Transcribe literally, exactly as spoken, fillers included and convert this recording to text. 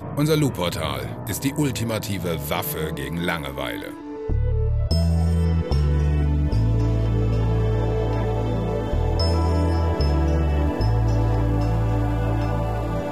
Unser Loop-Portal ist die ultimative Waffe gegen Langeweile.